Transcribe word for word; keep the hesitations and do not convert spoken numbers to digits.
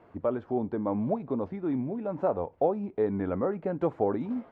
principales fue un tema muy conocido y muy lanzado hoy en el American Top cuarenta.